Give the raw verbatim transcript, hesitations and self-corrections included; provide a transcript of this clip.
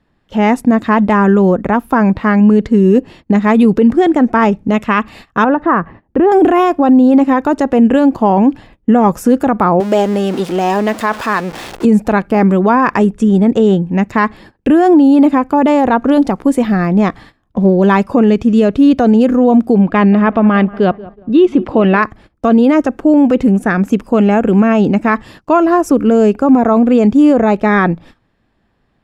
แคสนะคะดาวน์โหลดรับฟังทางมือถือนะคะอยู่เป็นเพื่อนกันไปนะคะเอาละค่ะเรื่องแรกวันนี้นะคะก็จะเป็นเรื่องของหลอกซื้อกระเป๋าแบรนด์เนมอีกแล้วนะคะผ่าน Instagram หรือว่า ไอ จี นั่นเองนะคะเรื่องนี้นะคะก็ได้รับเรื่องจากผู้เสียหายเนี่ยโอ้โหหลายคนเลยทีเดียวที่ตอนนี้รวมกลุ่มกันนะคะประมาณเกือบยี่สิบคนละตอนนี้น่าจะพุ่งไปถึงสามสิบคนแล้วหรือไม่นะคะก็ล่าสุดเลยก็มาร้องเรียนที่รายการ